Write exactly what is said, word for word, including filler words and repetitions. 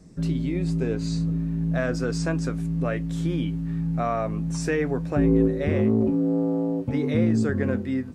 To use this as a sense of like key, um, say we're playing in A, the A's are going to be